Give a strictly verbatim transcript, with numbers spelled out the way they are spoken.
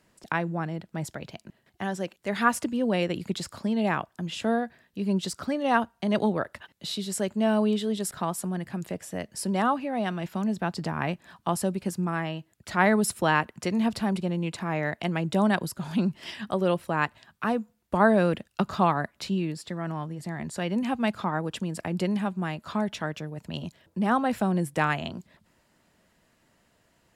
I wanted my spray tan. And I was like, there has to be a way that you could just clean it out. I'm sure you can just clean it out and it will work. She's just like, no, we usually just call someone to come fix it. So now here I am. My phone is about to die. Also because my tire was flat, didn't have time to get a new tire, and my donut was going a little flat. I borrowed a car to use to run all these errands. So I didn't have my car, which means I didn't have my car charger with me. Now my phone is dying.